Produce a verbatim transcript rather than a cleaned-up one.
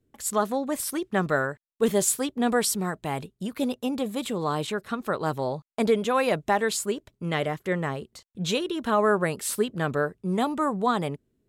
Next level with Sleep Number. With a Sleep Number smart bed, you can individualize your comfort level and enjoy a better sleep night after night. J D Power ranks Sleep Number number one in